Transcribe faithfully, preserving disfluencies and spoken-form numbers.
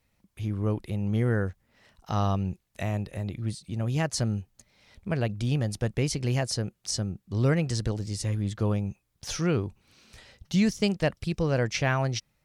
he wrote in Mirror, um, and and he was, you know, he had some, not like demons, but basically he had some some learning disabilities that he was going through. Do you think that people that are challenged